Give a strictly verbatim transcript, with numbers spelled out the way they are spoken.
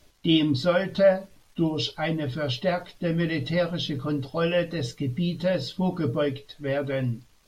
Dem sollte durch eine verstärkte militärische Kontrolle des Gebietes vorgebeugt werden.